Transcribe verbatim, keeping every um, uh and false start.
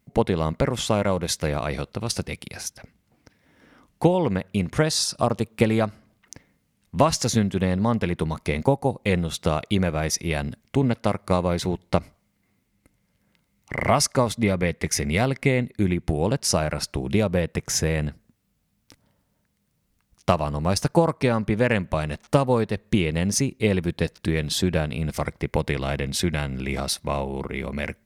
potilaan perussairaudesta ja aiheuttavasta tekijästä. Kolme In Press-artikkelia. Vastasyntyneen mantelitumakkeen koko ennustaa imeväisiän tunnetarkkaavaisuutta. Raskausdiabeteksen jälkeen yli puolet sairastuu diabetekseen. Tavanomaista korkeampi verenpainetavoite pienensi elvytettyjen sydäninfarktipotilaiden sydänlihasvauriomerkkejä.